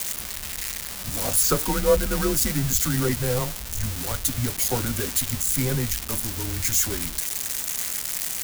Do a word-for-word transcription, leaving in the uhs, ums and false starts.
Lots of stuff going on in the real estate industry right now. You want to be a part of it, take advantage of the low interest rate.